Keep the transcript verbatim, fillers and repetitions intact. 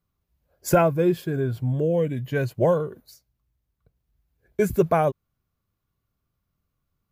Salvation is more than just words. It's about